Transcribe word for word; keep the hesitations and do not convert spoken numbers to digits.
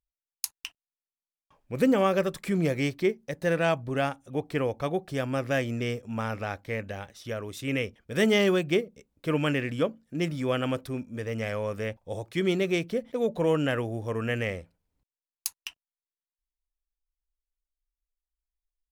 Muthenya wa gatatu kiumia gĩkĩ eterera mbura gũkĩroka gũkĩa mathaa-inĩ ma thaa kenda cia rũcinĩ. Mĩthenya ĩyo ĩngĩ kĩrũmanĩrĩrio nĩ riũa na matu mĩthenya yothe. Oho kiumia-inĩ gĩkĩ nĩ gũkorwo na rũhuho rũnene.